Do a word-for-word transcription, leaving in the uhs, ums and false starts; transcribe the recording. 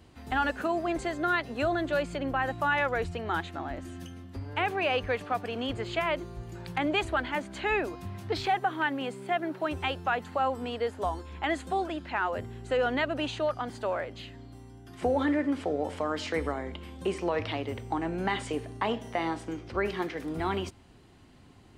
And on a cool winter's night, you'll enjoy sitting by the fire roasting marshmallows. Every acreage property needs a shed, and this one has two. The shed behind me is seven point eight by twelve metres long and is fully powered, so you'll never be short on storage. four oh four Forestry Road is located on a massive eight thousand three hundred ninety